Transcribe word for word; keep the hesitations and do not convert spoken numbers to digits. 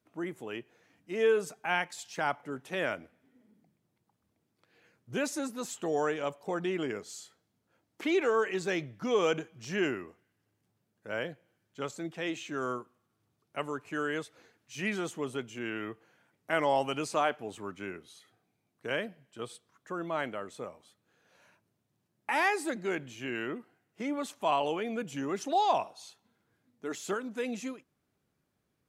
briefly, is Acts chapter ten. This is the story of Cornelius. Peter is a good Jew. Okay? Just in case you're ever curious, Jesus was a Jew, and all the disciples were Jews. Okay? Just to remind ourselves. As a good Jew, he was following the Jewish laws. There's certain things you